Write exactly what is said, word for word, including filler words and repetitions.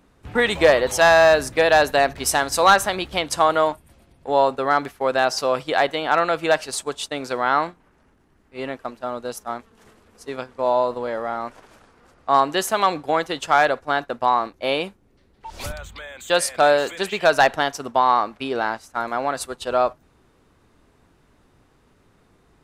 pretty good. It's as good as the M P seven. So last time he came Tono, well, the round before that. So he, I think, I don't know if he likes to switch things around. He didn't come Tono this time. Let's see if I can go all the way around. Um, this time I'm going to try to plant the bomb A. Just cause, just because I planted the bomb B last time, I want to switch it up.